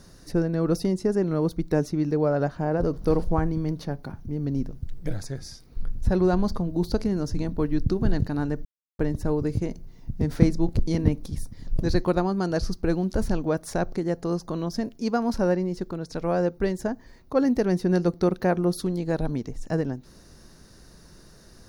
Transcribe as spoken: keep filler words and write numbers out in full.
de Neurociencias del Nuevo Hospital Civil de Guadalajara, doctor Juan Y. Menchaca. Bienvenido. Gracias. Saludamos con gusto a quienes nos siguen por YouTube, en el canal de Prensa U D G, en Facebook y en X. Les recordamos mandar sus preguntas al WhatsApp que ya todos conocen y vamos a dar inicio con nuestra rueda de prensa con la intervención del doctor Carlos Zúñiga Ramírez. Adelante.